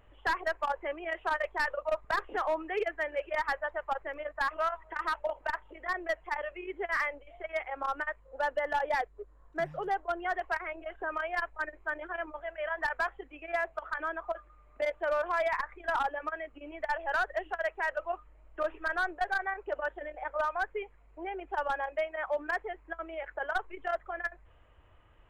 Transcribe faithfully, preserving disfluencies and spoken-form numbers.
شهر فاطمی اشاره کرد و گفت بخش عمده زندگی حضرت فاطمه زهرا تحقق بخشیدن به ترویج اندیشه امامت و ولایت بود. مسئول بنیاد فرهنگ اجتماعی افغانستانی های مقیم ایران در بخش دیگری از سخنان خود به ترورهای اخیر عالمان دینی در هرات اشاره کرد و گفت دشمنان بدانند که با چنین اقداماتی نمیتوانند بین امت اسلامی اختلاف ایجاد کنند